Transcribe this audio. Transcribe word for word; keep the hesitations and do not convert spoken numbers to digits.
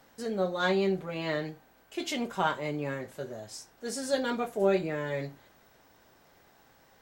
In the Lion brand kitchen cotton yarn for this. This is a number four yarn.